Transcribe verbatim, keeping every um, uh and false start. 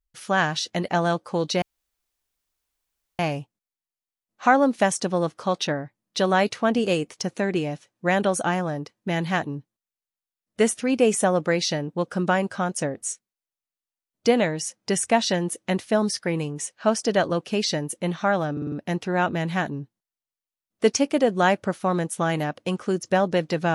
Flash and L L Cool J. Harlem Festival of Culture, July twenty-eighth to thirtieth, Randall's Island, Manhattan. This three-day celebration will combine concerts, dinners, discussions, and film screenings hosted at locations in Harlem and throughout Manhattan. The ticketed live performance lineup includes Belle Biv DeVoe,